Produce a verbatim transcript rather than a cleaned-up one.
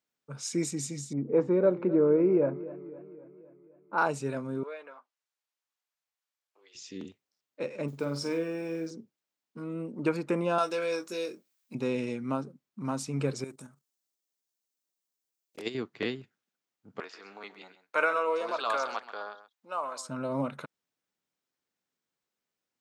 Sí, sí, sí, sí, ese era el que yo veía. Ah, sí, era muy bueno. Uy, sí. E- Entonces, mm, yo sí tenía D V D de, de más, Mazinger Z, Okey, okey, me parece muy bien. pero no lo voy a Entonces la vas a marcar, no. marcar. No, este no lo voy a marcar.